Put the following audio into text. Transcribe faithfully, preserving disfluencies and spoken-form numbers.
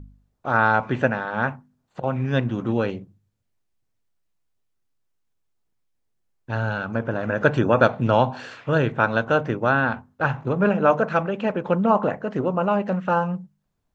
อ่าปริศนาซ่อนเงื่อนอยู่ด้วยอ่าไม่เป็นไรไม่เป็นไรก็ถือว่าแบบเนาะเฮ้ยฟังแล้วก็ถือว่าอ่ะถือว่าไม่เป็นไรเราก็ทำได้แค่เป็นคนนอกแหละก็ถือว่ามาเล่าให้กันฟัง